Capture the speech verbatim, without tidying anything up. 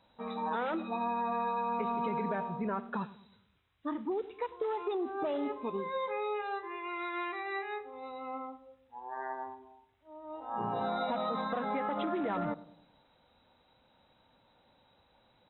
Es tikai gribētu zināt, kas. Varbūt, ka to zina Pēteris. Tad uzprasiet taču viņam.